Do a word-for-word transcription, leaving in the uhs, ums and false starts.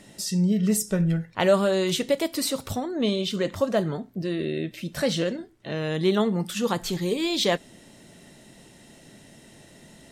enseigner l'espagnol? Alors, euh, je vais peut-être te surprendre, mais je voulais être prof d'allemand depuis très jeune. Euh, les langues m'ont toujours attirée. J'ai